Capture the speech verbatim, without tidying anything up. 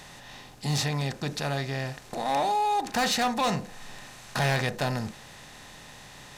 인생의 끝자락에 꼭 다시 한번 가야겠다는